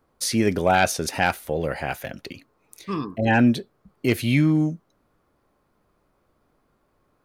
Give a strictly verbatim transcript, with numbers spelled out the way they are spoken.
see the glass as half full or half empty. Hmm. And if you